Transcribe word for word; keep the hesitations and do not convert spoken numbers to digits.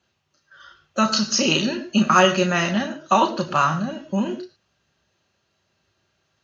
Dazu zählen im Allgemeinen Autobahnen und